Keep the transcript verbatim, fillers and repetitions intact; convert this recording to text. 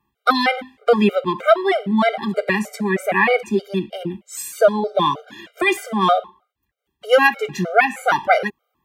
Unbelievable. Probably one of the best tours that I have taken in so long. First of all, you have to dress up, right? Like,